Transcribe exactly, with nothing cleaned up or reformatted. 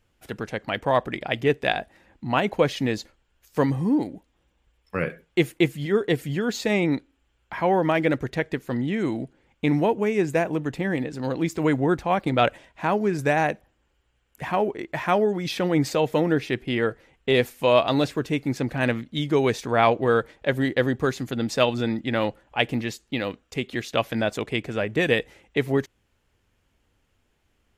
to protect my property. I get that. My question is, from who? Right. If if you're if you're saying, how am I going to protect it from you? In what way is that libertarianism, or at least the way we're talking about it? How is that? How how are we showing self-ownership here? If uh, unless we're taking some kind of egoist route where every every person for themselves, and you know, I can just you know take your stuff and that's okay because I did it. If we're